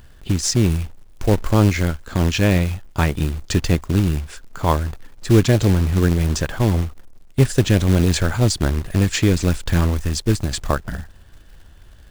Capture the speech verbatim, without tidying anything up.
ici, pour prendre congé, that is, to take leave, card, to a gentleman who remains at home, if the gentleman is her husband and if she has left town with his business partner.